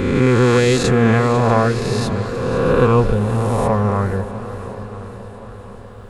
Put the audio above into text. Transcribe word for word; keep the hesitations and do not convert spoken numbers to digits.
Either way to a narrow heart, an open or harder.